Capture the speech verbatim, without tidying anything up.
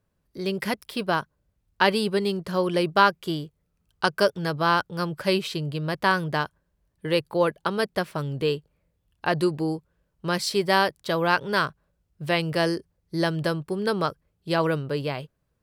ꯂꯤꯡꯈꯠꯈꯤꯕ ꯑꯔꯤꯕ ꯅꯤꯡꯊꯧ ꯂꯩꯕꯥꯛꯀꯤ ꯑꯀꯛꯅꯕ ꯉꯝꯈꯩꯁꯤꯡꯒꯤ ꯃꯇꯥꯡꯗ ꯔꯦꯀꯣꯔꯗ ꯑꯃꯇ ꯐꯪꯗꯦ, ꯑꯗꯨꯕꯨ ꯃꯁꯤꯗ ꯆꯥꯎꯔꯥꯛꯅ ꯕꯦꯡꯒꯜ ꯂꯝꯗꯝ ꯄꯨꯝꯅꯃꯛ ꯌꯥꯎꯔꯝꯕ ꯌꯥꯏ꯫